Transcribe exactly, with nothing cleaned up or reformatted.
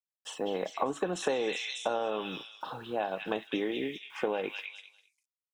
say I was gonna say, um, oh yeah, my theory for like